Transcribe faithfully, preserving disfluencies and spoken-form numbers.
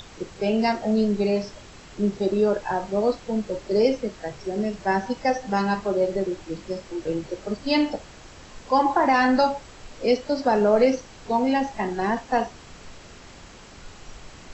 que tengan un ingreso inferior a dos punto tres de fracciones básicas van a poder deducirse hasta un veinte por ciento. Comparando estos valores con las canastas